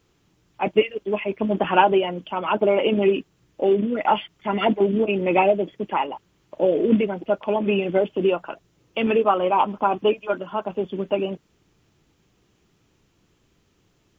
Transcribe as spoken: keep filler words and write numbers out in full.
ardaydu waxay ka mudaharaadayaan jaamacadda la Emory oo ugu ah jaamacadda ugu weyn magaalada ku taala oo u dhiganta Columbia University oo kale Emory baa la yiraahdaa marka ardaydu halkaas isugu tageen